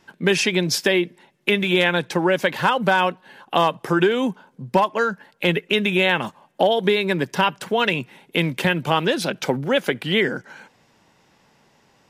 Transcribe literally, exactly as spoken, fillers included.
Michigan State, Indiana, terrific. How about uh, Purdue, Butler, and Indiana, all being in the top twenty in KenPom? This is a terrific year.